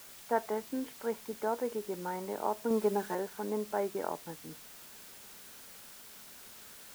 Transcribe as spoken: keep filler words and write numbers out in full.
Stattdessen spricht die dortige Gemeindeordnung generell von den Beigeordneten.